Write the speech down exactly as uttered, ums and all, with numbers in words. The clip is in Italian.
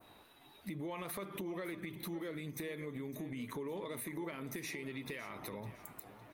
Di buona fattura le pitture all'interno di un cubicolo raffigurante scene di teatro.